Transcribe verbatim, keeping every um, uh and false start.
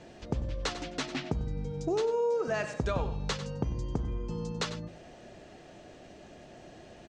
Woo, that's dope.